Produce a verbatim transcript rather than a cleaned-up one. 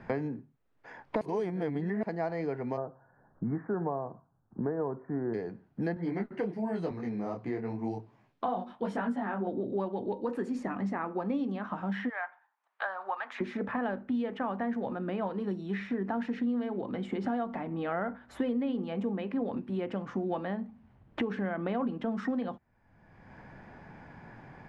嗯，但所以没没人参加那个什么仪式吗？没有去。那你们证书是怎么领的？毕业证书？哦，我想起来，我我我我我我仔细想了一下，我那一年好像是，呃，我们只是拍了毕业照，但是我们没有那个仪式。当时是因为我们学校要改名儿，所以那一年就没给我们毕业证书，我们就是没有领证书那个。